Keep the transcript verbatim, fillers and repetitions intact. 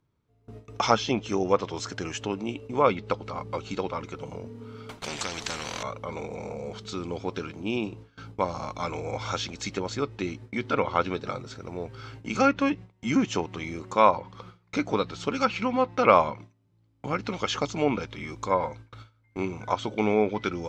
発信機をわざとつけてる人には言ったことは聞いたことあるけども、今回見たのはあの普通のホテルに、まあ、あの発信機ついてますよって言ったのは初めてなんですけども、意外と悠長というか、結構だってそれが広まったら割となんか死活問題というか、うん、あそこのホテルは